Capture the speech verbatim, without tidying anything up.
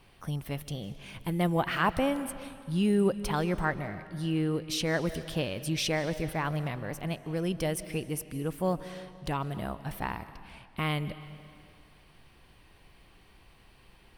clean fifteen. And then what happens? You tell your partner, you share it with your kids, you share it with your family members, and it really does create this beautiful domino effect. And